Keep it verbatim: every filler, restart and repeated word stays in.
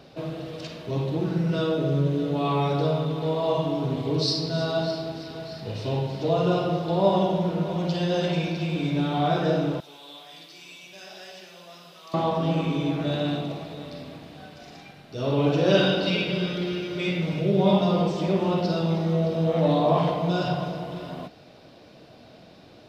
وكلا وعد الله الحسنى وفضل الله المجاهدين على القاعدين أجرا عظيما درجات منه ومغفرة ورحمة